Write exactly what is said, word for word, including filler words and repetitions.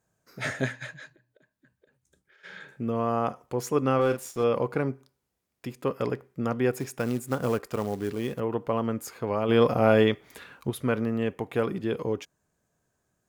No a posledná vec, okrem týchto elekt- nabíjacích staníc na elektromobily, Europarlament schválil aj usmernenie, pokiaľ ide o